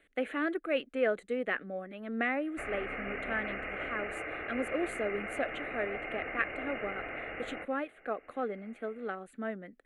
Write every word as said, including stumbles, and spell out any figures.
They found a great deal to do that morning, and Mary was late in returning to the house, and was also in such a hurry to get back to her work that she quite forgot Colin until the last moment.